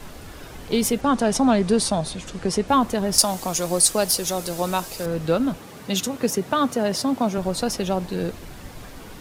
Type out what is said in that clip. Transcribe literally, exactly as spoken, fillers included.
Et c'est pas intéressant dans les deux sens. Je trouve que c'est pas intéressant quand je reçois ce genre de remarques euh, d'hommes, mais je trouve que c'est pas intéressant quand je reçois ce genre de